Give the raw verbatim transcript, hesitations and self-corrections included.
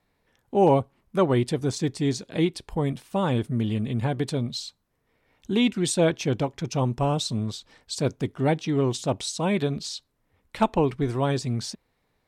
or the weight of the city's eight point five million inhabitants. Lead researcher Doctor Tom Parsons said the gradual subsidence, coupled with rising